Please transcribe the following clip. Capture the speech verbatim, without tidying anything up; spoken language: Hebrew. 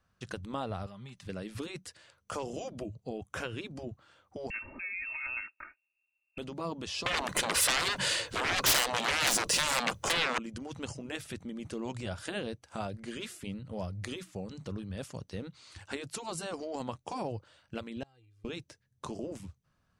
שקדמה לארמית ולעברית, קרובו או קריבו הוא מדובר בשוהם הקרפל, ורק שהמילה הזאת היא המקור לדמות מחונפת ממיתולוגיה אחרת, הגריפין או הגריפון, תלוי מאיפה אתם, היצור הזה הוא המקור למילה העברית קרוב.